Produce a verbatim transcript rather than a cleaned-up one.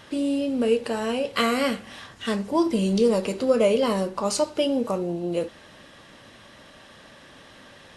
đi mấy cái... À, Hàn Quốc thì hình như là cái tour đấy là có shopping, còn